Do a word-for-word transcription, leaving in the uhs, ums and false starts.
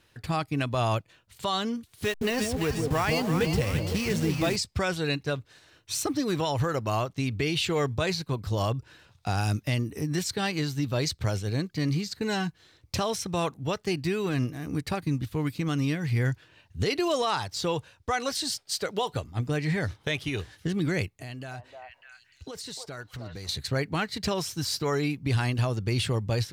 We're talking about fun fitness with Brian Mittag. He is the vice president of something we've all heard about, the Bayshore Bicycle Club. Um, and this guy is the vice president, and he's going to tell us about what they do. And, and we're talking before we came on the air here. They do a lot. So, Brian, let's just start. Welcome. I'm glad you're here. Thank you. This is going to be great. And uh, let's just start from the basics, right? Why don't you tell us the story behind how the Bayshore